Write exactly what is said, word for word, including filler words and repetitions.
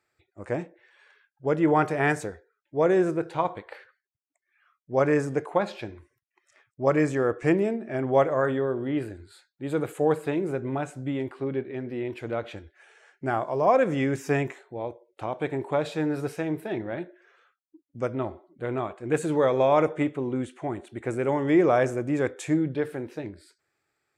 Okay? What do you want to answer? What is the topic? What is the question? What is your opinion and what are your reasons? These are the four things that must be included in the introduction. Now, a lot of you think, well, topic and question is the same thing, right? But no, they're not. And this is where a lot of people lose points because they don't realize that these are two different things.